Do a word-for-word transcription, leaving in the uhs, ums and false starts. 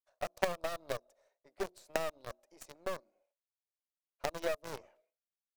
Han tar namnet, Guds namnet i sin mun. Han är Javé.